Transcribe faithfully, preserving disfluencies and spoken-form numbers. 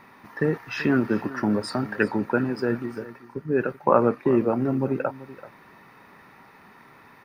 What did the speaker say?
Komite ishinzwe gucunga Centre Gubwa neza yagize ati “Kubera ko ababyeyi bamwe muri